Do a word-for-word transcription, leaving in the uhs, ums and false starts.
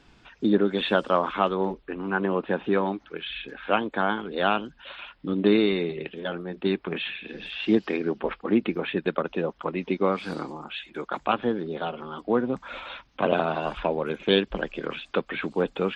Y yo creo que se ha trabajado en una negociación pues franca, leal, donde realmente pues siete grupos políticos, siete partidos políticos hemos sido capaces de llegar a un acuerdo para favorecer, para que los, estos presupuestos